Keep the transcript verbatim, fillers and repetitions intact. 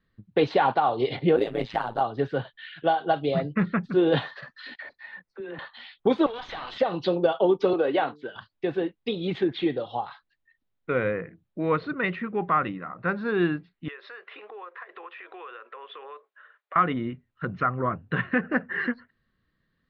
被吓到，也有点被吓到，就是那那边是是不是我想象中的欧洲的样子啊？就是第一次去的话，对，我是没去过巴黎啦，但是也是听过太多去过的人都说巴黎很脏乱，对。